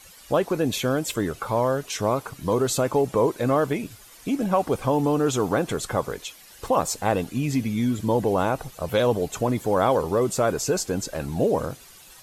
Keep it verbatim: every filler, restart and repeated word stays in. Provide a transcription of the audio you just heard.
Like with insurance for your car, truck, motorcycle, boat, and R V. Even help with homeowners or renters coverage. Plus, add an easy-to-use mobile app, available twenty-four hour roadside assistance, and more.